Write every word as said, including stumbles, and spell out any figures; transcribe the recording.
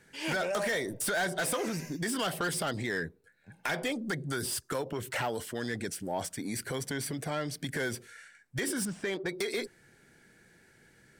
That, okay, so as, as someone who's, this is my first time here. I think like the scope of California gets lost to East Coasters sometimes because this is the same. Like it, it,